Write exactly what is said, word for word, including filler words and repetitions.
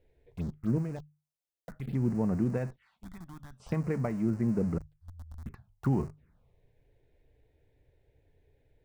in Lumina. If you would want to do that, you can do that simply by using the blend tool.